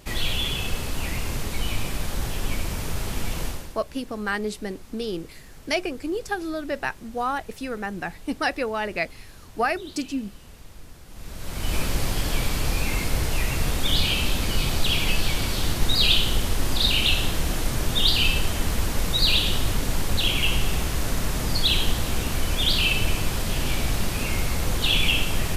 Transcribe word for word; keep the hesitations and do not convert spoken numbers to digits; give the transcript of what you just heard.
What people management mean. Megan, can you tell us a little bit about why, if you remember, it might be a while ago, why did you